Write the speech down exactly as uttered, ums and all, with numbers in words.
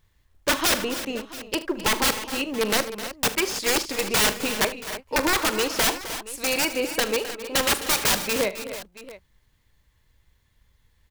ਤੁਹਾਡੀ ਧੀ ਇੱਕ ਬਹੁਤ ਹੀ ਨਿਮਰ ਅਤੇ ਸ਼੍ਰੇਸ਼ਟ ਵਿਦਿਆਰਥੀ ਹੈ। ਉਹ ਹਮੇਸ਼ਾ ਸਵੇਰੇ ਦੇ ਸਮੇਂ ਨਮਸਤੇ ਕਰਦੀ ਹੈ।